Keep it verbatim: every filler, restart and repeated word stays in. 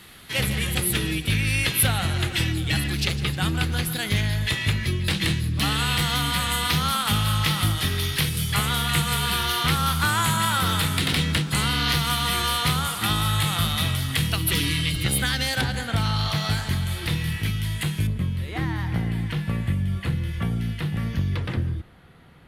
Газетица суетится, я скучать не дам родной стране.